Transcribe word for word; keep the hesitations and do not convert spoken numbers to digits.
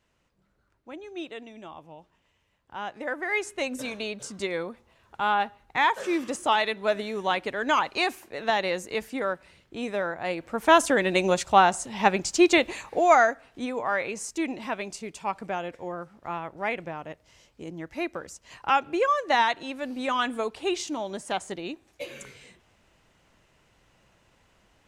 When you meet a new novel, uh, there are various things you need to do uh, after you've decided whether you like it or not. If, that is, if you're either a professor in an English class having to teach it, or you are a student having to talk about it or uh, write about it in your papers. Uh, beyond that, even beyond vocational necessity,